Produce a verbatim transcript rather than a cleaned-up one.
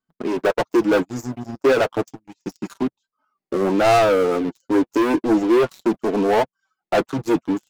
et d'apporter de la visibilité à la pratique du six-foot, on a euh, souhaité ouvrir ce tournoi à toutes et tous.